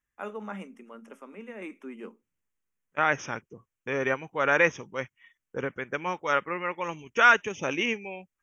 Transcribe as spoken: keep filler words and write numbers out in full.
Algo más íntimo entre familia y tú y yo. Ah, exacto. Deberíamos cuadrar eso, pues. De repente vamos a cuadrar primero con los muchachos, salimos,